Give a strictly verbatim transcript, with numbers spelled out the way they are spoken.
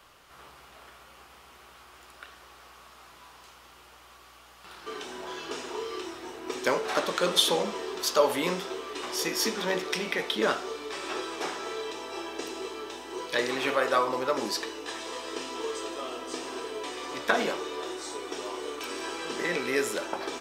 Então está tocando som, está ouvindo, você simplesmente clica aqui, ó. Aí ele já vai dar o nome da música. E tá aí, ó. Beleza.